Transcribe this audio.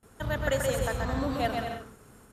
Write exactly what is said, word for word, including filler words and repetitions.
representa como mujer